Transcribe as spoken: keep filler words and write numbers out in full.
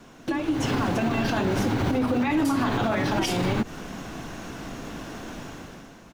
น่าอิจฉาจังเลยค่ะรู้สึกมีคุณแม่ทำอาหารอร่อยขนาดนี้